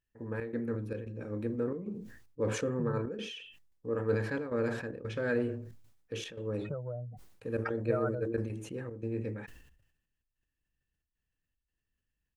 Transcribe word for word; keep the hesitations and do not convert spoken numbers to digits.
ومعايا جبنة موتزاريلا أو جبنة رومي، وأبشرهم على الوش، وأروح مدخلها وأدخل وأشغل إيه في الشواية. شواية. كده بقى يا الجبنة ولد. الموتزاريلا دي تسيح والدنيا تبقى